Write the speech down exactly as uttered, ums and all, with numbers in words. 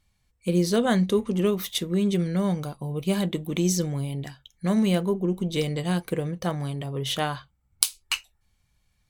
Erizooba nitukugira obufuki bwingi munonga oburi aha digurizi mwenda n'omuyaga ogurikugyendera aha kiromita mwenda buri shaaha.